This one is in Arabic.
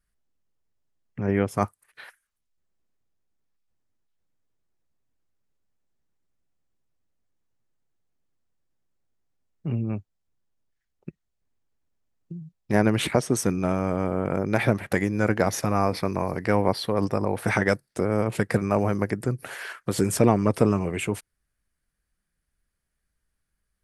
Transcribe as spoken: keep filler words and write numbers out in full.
ايوه صح. مم. يعني مش حاسس ان ان احنا محتاجين نرجع سنة عشان اجاوب على السؤال ده، لو في حاجات آه، فاكر انها مهمة جدا. بس الانسان عامة لما بيشوف